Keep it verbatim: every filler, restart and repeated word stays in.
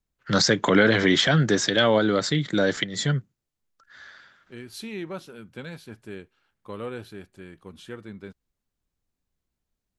No sé, colores brillantes será o algo así, la definición. Eh, sí, vas, eh, tenés este, colores este, con cierta intensidad.